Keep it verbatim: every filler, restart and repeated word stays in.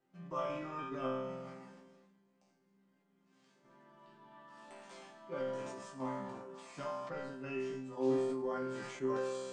by your love. Self-preservation is always the wiser choice.